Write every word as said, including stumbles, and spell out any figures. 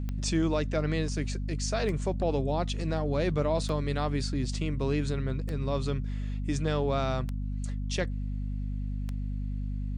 too, like that. I mean, it's ex- exciting football to watch in that way, but also, I mean, obviously his team believes in him and, and loves him. He's no uh, check